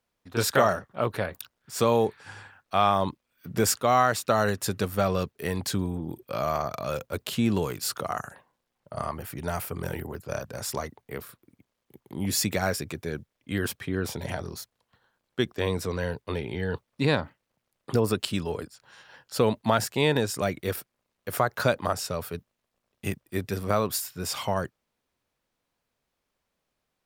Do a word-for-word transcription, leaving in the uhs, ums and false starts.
The scar. Okay. So um, the scar started to develop into uh, a, a keloid scar. Um, if you're not familiar with that, that's like if you see guys that get their ears pierced and they have those big things on their on their ear. Yeah. Those are keloids. So my skin is like if if I cut myself, it it it develops this hard